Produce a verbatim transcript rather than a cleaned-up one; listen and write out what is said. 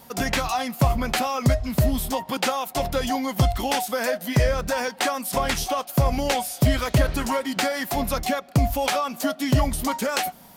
Digga, einfach mental, mit dem Fuß noch Bedarf. Doch der Junge wird groß, wer hält wie er, der hält ganz Weinstadt famos. Viererkette ready Dave, unser Captain voran, führt die Jungs mit Herz.